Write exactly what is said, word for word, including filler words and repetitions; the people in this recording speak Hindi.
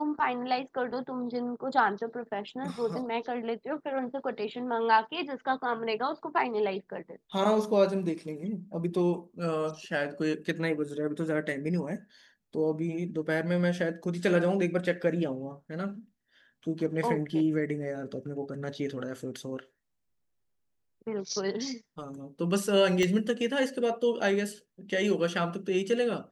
तुम फाइनलाइज कर दो, तुम जिनको जानते हो प्रोफेशनल, दो दिन मैं कर लेती हूँ, फिर उनसे कोटेशन मंगा के जिसका काम रहेगा उसको फाइनलाइज कर देते। हाँ उसको आज हम देख लेंगे। अभी तो अ, शायद कोई कितना ही बज रहा है, अभी तो ज्यादा टाइम भी नहीं हुआ है। तो अभी दोपहर में मैं शायद खुद ही चला जाऊँ, एक बार चेक कर ही आऊंगा, है ना। क्योंकि अपने फ्रेंड ओके, की वेडिंग है यार, तो अपने को करना चाहिए थोड़ा एफर्ट्स और। बिल्कुल। हाँ हाँ, तो बस एंगेजमेंट तक ही था, इसके बाद तो आई गेस क्या ही होगा, शाम तक तो यही चलेगा।